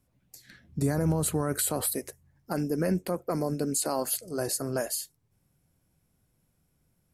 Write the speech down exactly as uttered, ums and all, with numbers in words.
The animals were exhausted, and the men talked among themselves less and less.